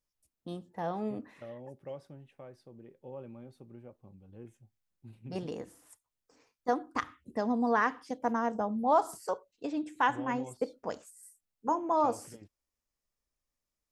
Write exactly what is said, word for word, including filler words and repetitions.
Então, Então, o próximo a gente faz sobre ou a Alemanha ou sobre o Japão, beleza? beleza. Então tá. Então vamos lá, que já tá na hora do almoço e a gente faz Bom mais almoço. depois. Bom Tchau, almoço! Cris.